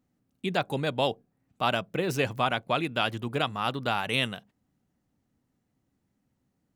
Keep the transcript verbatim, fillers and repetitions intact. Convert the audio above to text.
e da Conmebol para preservar a qualidade do gramado da Arena.